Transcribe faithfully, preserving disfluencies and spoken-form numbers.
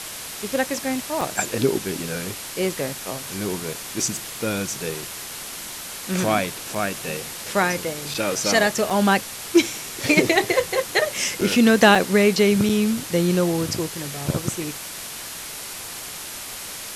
Do you feel like it's going fast? A, a little bit, you know. It is going fast. A little bit. This is Thursday. Mm-hmm. Pride. Pride Day. Friday. Shout, Shout out to all my... If you know that Ray J meme, then you know what we're talking about. Obviously...